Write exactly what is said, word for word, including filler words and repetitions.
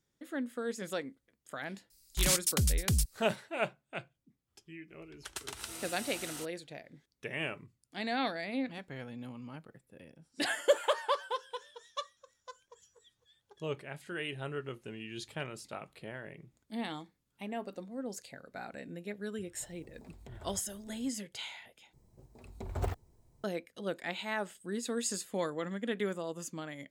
Friend first is like, friend, do you know what his birthday is? Do you know what his birthday is? Because I'm taking a blazer tag. Damn. I know, right? I barely know when my birthday is. Look, after eight hundred of them, you just kind of stop caring. Yeah, I know, but the mortals care about it, and they get really excited. Also, laser tag. Like, look, I have resources for. What am I going to do with all this money?